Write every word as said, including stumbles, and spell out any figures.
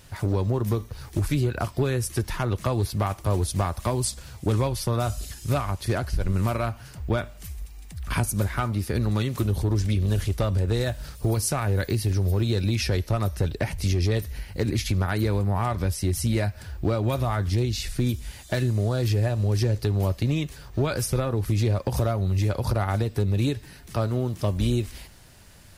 هو مربك وفيه الأقواس تتحل قوس بعد قوس بعد قوس، والبوصلة ضاعت في أكثر من مرة. و حسب الحامدي فإنه ما يمكن الخروج به من الخطاب هذايا هو سعي رئيس الجمهورية لشيطنة الاحتجاجات الاجتماعية والمعارضة السياسية، ووضع الجيش في المواجهة مواجهة المواطنين، وإصراره في جهة أخرى ومن جهة أخرى على تمرير قانون تبييض